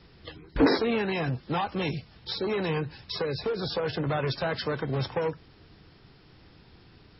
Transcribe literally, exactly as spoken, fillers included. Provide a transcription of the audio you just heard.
C N N, not me, C N N says his assertion about his tax record was, quote,